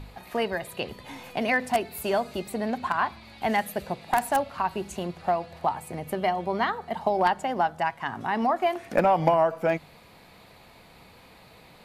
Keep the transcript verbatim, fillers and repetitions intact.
a flavor escape. An airtight seal keeps it in the pot, and that's the Capresso Coffee Team Pro Plus, and it's available now at whole latte love dot com. I'm Morgan. And I'm Mark. Thank you.